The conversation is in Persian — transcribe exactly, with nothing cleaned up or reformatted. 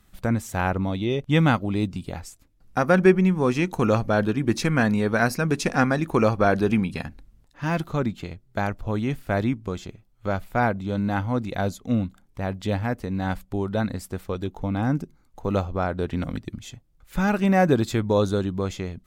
رفتن سرمایه یه مقوله دیگه است. اول ببینیم واژه کلاهبرداری به چه معنیه و اصلا به چه عملی کلاهبرداری میگن. هر کاری که بر پایه فریب باشه و فرد یا نهادی از اون در جهت نفع بردن استفاده کنند کلاهبرداری نامیده میشه. فرقی نداره چه بازاری باشه،